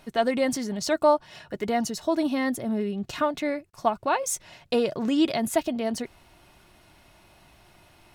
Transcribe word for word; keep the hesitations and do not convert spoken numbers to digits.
with other dancers in a circle, with the dancers holding hands and moving counterclockwise. A lead and second dancer